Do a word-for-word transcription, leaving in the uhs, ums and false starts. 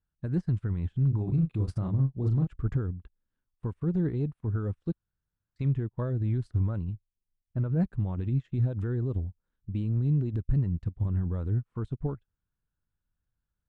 At this information, Go-Inkyo-sama was much perturbed, for further aid for her affliction seemed to require the use of money, and of that commodity she had very little, being mainly dependent upon her brother for support.